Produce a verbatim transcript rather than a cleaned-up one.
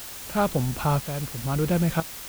ถ้าผมพาแฟนผมมาด้วยได้ไหมครับ